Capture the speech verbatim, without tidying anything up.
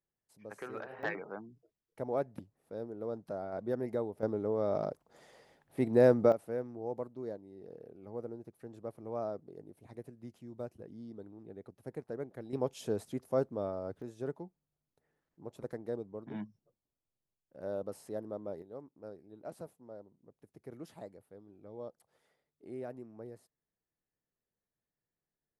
مش بس فاكر له اي فاهم، حاجه، فاهم. كمؤدي فاهم اللي هو انت بيعمل جو، فاهم اللي هو في جنان بقى فاهم. وهو برضو يعني اللي هو ذا لوناتيك فرنج بقى، فاللي هو يعني في الحاجات الدي كيو بقى تلاقيه مجنون يعني. كنت فاكر تقريبا كان ليه ماتش ستريت فايت مع كريس جيريكو، الماتش ده كان جامد برضو. امم. آه بس يعني ما, ما يعني هو ما للاسف ما, ما بتفتكرلوش حاجه، فاهم اللي هو ايه يعني مميز